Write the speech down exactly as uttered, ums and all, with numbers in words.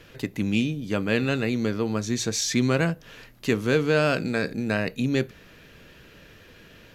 και τιμή για μένα να είμαι εδώ μαζί σας σήμερα και βέβαια να, να είμαι